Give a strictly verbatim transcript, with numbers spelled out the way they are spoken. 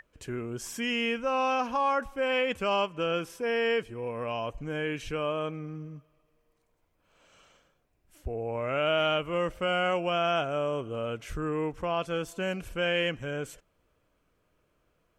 To see the hard fate of the Saviour of nation. Forever farewell, the true Protestant famous.